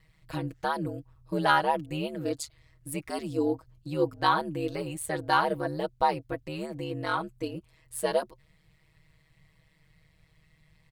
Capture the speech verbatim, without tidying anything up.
ਅਖੰਡਤਾ ਨੂੰ ਹੁਲਾਰਾ ਦੇਣ ਵਿੱਚ ਜ਼ਿਕਰਯੋਗ ਯੋਗਦਾਨ ਦੇ ਲਈ ਸਰਦਾਰ ਵੱਲਭ ਭਾਈ ਪਟੇਲ ਦੇ ਨਾਮ ਤੇ ਸਰਬ